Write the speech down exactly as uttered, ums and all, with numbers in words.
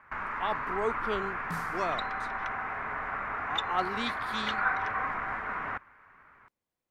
our broken world, our, our leaky